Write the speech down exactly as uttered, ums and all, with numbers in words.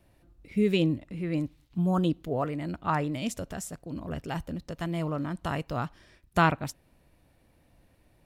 hyvin, hyvin monipuolinen aineisto tässä, kun olet lähtenyt tätä neulonnan taitoa tarkastamaan.